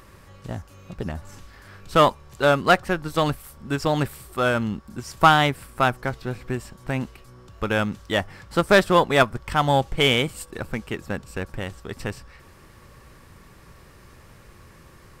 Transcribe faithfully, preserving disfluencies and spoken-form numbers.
Yeah, that'd be nice. So, um, like I said, there's only f there's only f um there's five five craft recipes, I think. But um, yeah. So first one we have the camo paste. I think it's meant to say paste, but it says